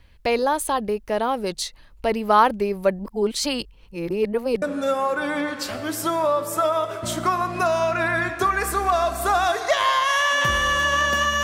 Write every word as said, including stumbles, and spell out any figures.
ਪਹਿਲਾਂ ਸਾਡੇ ਘਰਾਂ ਵਿੱਚ ਪਰਿਵਾਰ ਦੇ ਵੱਡੇ ਕੋਲ ਛੇ 너를 잡을 수 없어 죽어난 너를 돌릴 수 없어